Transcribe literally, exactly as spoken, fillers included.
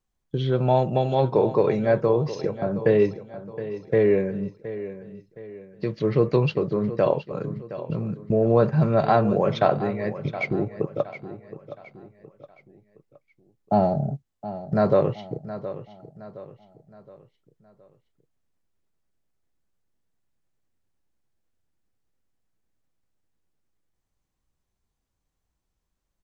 就是猫猫猫狗狗应该都喜欢被被人，就不是说动手动脚吧，嗯摸摸它们、按摩啥的，应该挺舒服的。哦，那倒是，那倒是，那倒是，那倒是，那倒是。